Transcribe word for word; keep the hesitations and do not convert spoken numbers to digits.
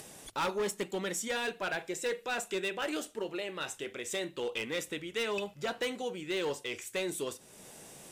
Hago este comercial para que sepas que de varios problemas que presento en este video, ya tengo videos extensos